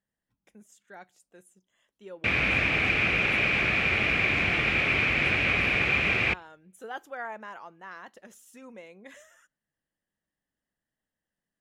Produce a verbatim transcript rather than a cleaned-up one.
construct this the award. Um, so that's where I'm at on that, assuming